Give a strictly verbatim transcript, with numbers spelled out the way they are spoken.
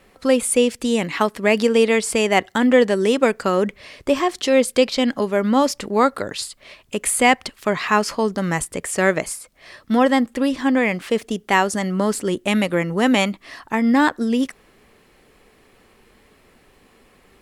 Workplace safety and health regulators say that under the labor code, they have jurisdiction over most workers, except for household domestic service. More than three hundred fifty thousand mostly immigrant women are not legal